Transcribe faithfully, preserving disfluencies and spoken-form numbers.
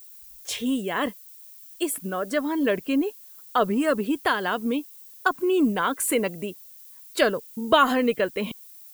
छी यार! इस नौजवान लड़के ने अभी अभी तालाब में अपनी नाक सिनक दी। चलो बाहर निकलते हैं।